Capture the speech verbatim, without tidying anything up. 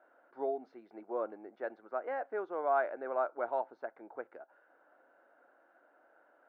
Braun season he won, and Jensen was like, yeah, it feels all right, and they were like, we're half a second quicker.